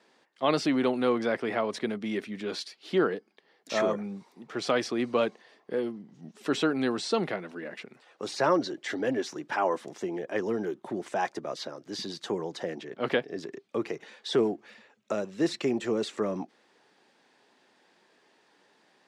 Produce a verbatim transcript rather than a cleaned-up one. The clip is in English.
honestly, we don't know exactly how it's going to be if you just hear it sure. um, precisely, but uh, for certain there was some kind of reaction. Well, sound's a tremendously powerful thing. I learned a cool fact about sound. This is a total tangent. Okay. Is it, okay, so uh, this came to us from